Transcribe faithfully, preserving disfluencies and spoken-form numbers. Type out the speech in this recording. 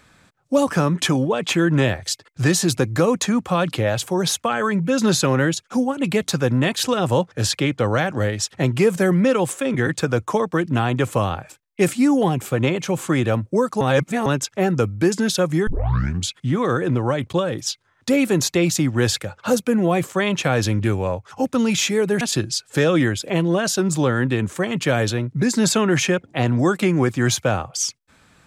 Welcome to What's Your Next. This is the go-to podcast for aspiring business owners who want to get to the next level, escape the rat race, and give their middle finger to the corporate nine to five. If you want financial freedom, work-life balance, and the business of your dreams, you're in the right place. Dave and Stacy Riska, husband-wife franchising duo, openly share their successes, failures, and lessons learned in franchising, business ownership, and working with your spouse.